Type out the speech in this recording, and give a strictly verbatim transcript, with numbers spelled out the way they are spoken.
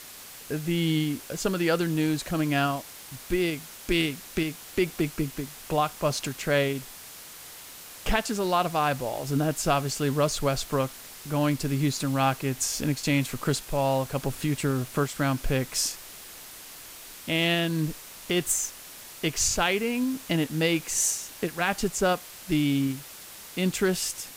the some of the other news coming out, big, big, big, big, big, big, big blockbuster trade, catches a lot of eyeballs, and that's obviously Russ Westbrook going to the Houston Rockets in exchange for Chris Paul, a couple future first-round picks. And it's exciting, and it makes it ratchets up the interest